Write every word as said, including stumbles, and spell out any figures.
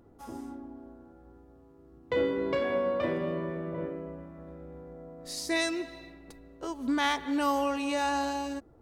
Scent of magnolia.